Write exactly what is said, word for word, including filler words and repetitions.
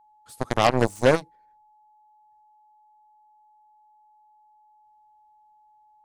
قصتها كانت عاملة ازاي؟